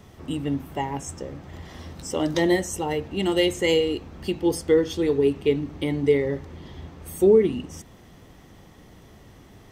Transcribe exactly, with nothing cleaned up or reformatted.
even faster. So, and then it's like, you know, they say people spiritually awaken in their forties.